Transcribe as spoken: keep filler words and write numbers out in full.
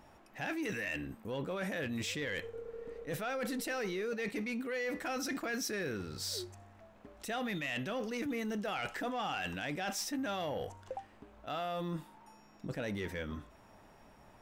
Have you then? Well, go ahead and share it. If I were to tell you, there could be grave consequences. Tell me, man, don't leave me in the dark. Come on, I gots to know. Um, what can I give him?